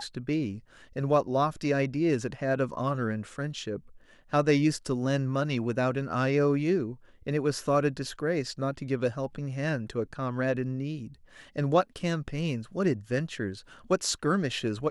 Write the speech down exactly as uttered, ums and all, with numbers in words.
to be, and what lofty ideas it had of honor and friendship, how they used to lend money without an I O U, and it was thought a disgrace not to give a helping hand to a comrade in need. And what campaigns, what adventures, what skirmishes, what